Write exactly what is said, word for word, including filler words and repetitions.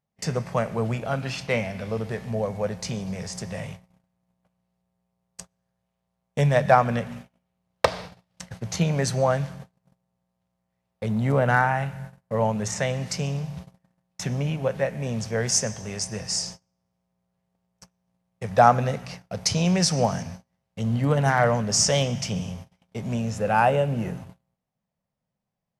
to the point where we understand a little bit more of what a team is today. In that, Dominic, if a team is one and you and I are on the same team, to me what that means very simply is this. If, Dominic, a team is one and you and I are on the same team, it means that I am you